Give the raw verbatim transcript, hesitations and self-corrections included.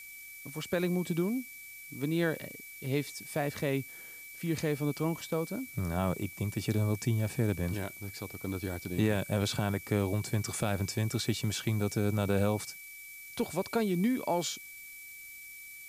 een voorspelling moeten doen? Wanneer heeft vijf G vier G van de troon gestoten? Nou, ik denk dat je dan wel tien jaar verder bent. Ja, ik zat ook aan dat jaar te denken. Ja, en waarschijnlijk uh, rond twintig vijfentwintig zit je misschien dat uh, naar de helft. Toch, wat kan je nu als